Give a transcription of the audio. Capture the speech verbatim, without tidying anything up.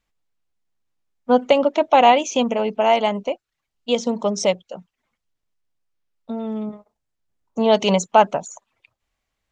No tengo que parar y siempre voy para adelante y es un concepto. Mm, y no tienes patas.